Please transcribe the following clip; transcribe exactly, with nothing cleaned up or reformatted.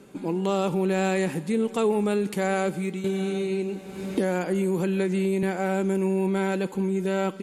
والله لا يهدي القوم الكافرين. يا أيها الذين آمنوا ما لكم إذا